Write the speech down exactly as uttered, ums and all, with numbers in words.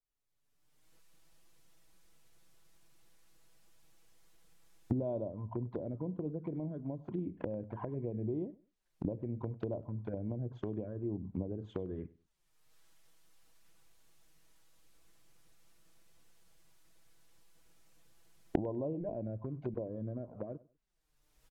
لا لا، انا كنت انا كنت بذاكر منهج مصري آه، كحاجه جانبيه. لكن كنت لا كنت منهج سعودي عادي ومدارس سعوديه. والله لا، انا كنت بقى يعني انا بعرف